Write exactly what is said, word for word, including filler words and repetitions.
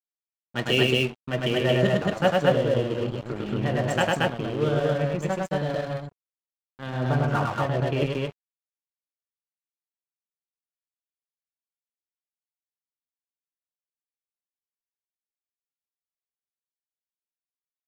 mà chị chị mà chị lại thích đọc sách về truyện hay là sách sách kiểu cái sách văn học hay là kia kia?